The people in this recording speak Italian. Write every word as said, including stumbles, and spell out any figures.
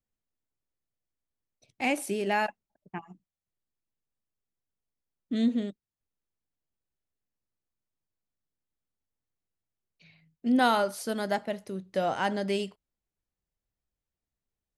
Eh sì, la... Mhm. No, sono dappertutto. Hanno dei...